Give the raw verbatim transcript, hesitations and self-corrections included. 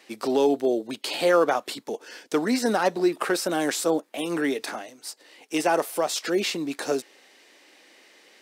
the global, we care about people. The reason I believe Chris and I are so angry at times is out of frustration, because